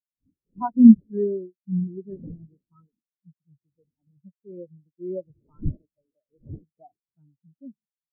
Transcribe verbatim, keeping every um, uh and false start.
talking through some major things with clients, having a history and a degree of response that they were able to get from consumers.